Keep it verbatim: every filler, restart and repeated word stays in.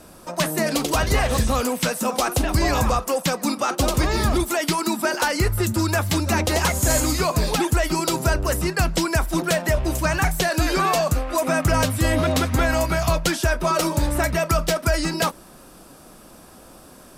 C'est nous douaniers, on nous fait sans parti pris, on va faire pour nous pas tout prix. Nous voulons une nouvelle Haïti, tout neuf pour nous gagner accès nous yo. Nous voulons une nouvelle président, tout neuf pour plaider pour faire l'accès nous yo. Proverbe l'a dit, mais non mais obligé pas nous, ça débloque le pays.